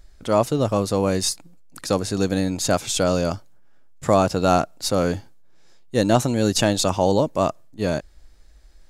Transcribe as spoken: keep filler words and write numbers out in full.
drafted. Like I was always, because obviously living in South Australia prior to that, so yeah, nothing really changed a whole lot, but yeah.